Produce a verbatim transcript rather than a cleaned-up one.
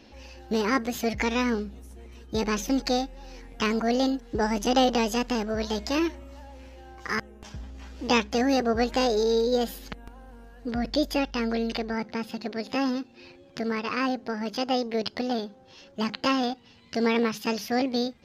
मैं अब सुर कर रहा हूँ। यह बात सुन के टांगोलिन बहुत ज़्यादा डर जाता है। वो बोलता है क्या? डरते हुए वो बोलता है यस। वो टीचर टांगोलिन के बहुत पास आके बोलता है तुम्हारा आई बहुत ज़्यादा ही ब्यूटीफुल है, लगता है तुम्हारा मार्शल सोल भी